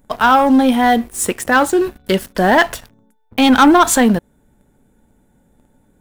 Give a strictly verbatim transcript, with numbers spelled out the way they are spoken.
I only had six thousand, if that. And I'm not saying that